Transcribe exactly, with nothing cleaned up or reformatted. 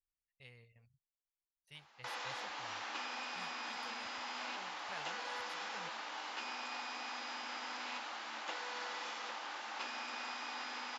Eh, sí, es eso es todo. Y y con respecto claro, cuando uno era chiquito no